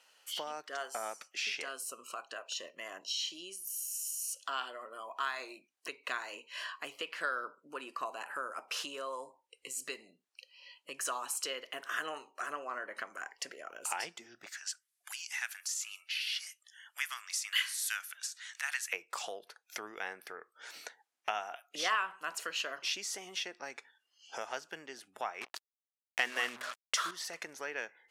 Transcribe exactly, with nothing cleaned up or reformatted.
fucked does, up she shit. She does some fucked up shit, man. She's, I don't know. I think I, I think her, what do you call that? Her appeal has been exhausted, and I don't, I don't want her to come back, to be honest. I do, because we haven't seen shit. We've only seen the surface. That is a cult through and through. Uh, yeah, she, that's for sure. She's saying shit like her husband is white, and then two seconds later,